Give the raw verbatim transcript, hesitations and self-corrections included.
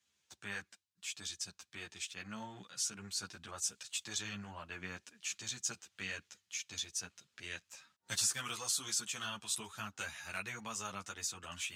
pět čtyřicet pět, ještě jednou, sedm set dvacet čtyři nula devět čtyřicet pět čtyřicet pět. Na Českém rozhlasu Vysočina posloucháte Radio Bazar a tady jsou další